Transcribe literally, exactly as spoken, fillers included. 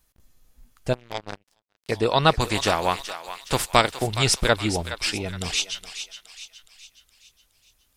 Ten moment, kiedy ona powiedziała, to w parku nie sprawiło mu przyjemności.